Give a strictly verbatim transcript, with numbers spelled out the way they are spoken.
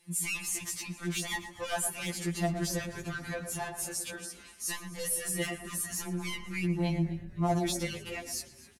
and save sixteen percent plus the extra ten percent with our code Sad Sisters. So this is it. This is a win-win-win Mother's Day gift.